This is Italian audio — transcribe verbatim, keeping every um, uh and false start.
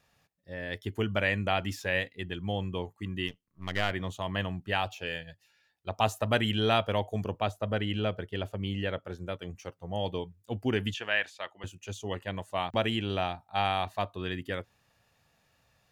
eh, che quel brand ha di sé e del mondo. Quindi magari, non so, a me non piace la pasta Barilla, però compro pasta Barilla perché la famiglia è rappresentata in un certo modo, oppure viceversa, come è successo qualche anno fa. Barilla ha fatto delle dichiarazioni